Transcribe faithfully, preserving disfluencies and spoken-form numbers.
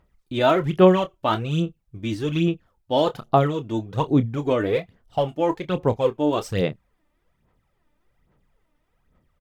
ইয়াৰ ভিতৰত পানী, বিজুলী, পথ আৰু দুগ্ধ উদ্যোগৰে সম্পৰ্কিত প্ৰকল্পও আছে।